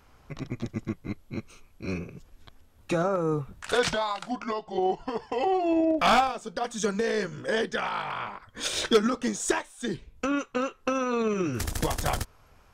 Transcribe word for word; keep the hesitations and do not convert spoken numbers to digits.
Go. Eda, good luck. Oh. Ah, so that is your name, Eda. You're looking sexy. Mm-mm-mm. What up?